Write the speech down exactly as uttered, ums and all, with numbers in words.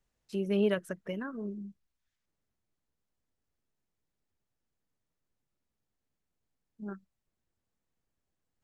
चीजें ही रख सकते हैं ना हम। हाँ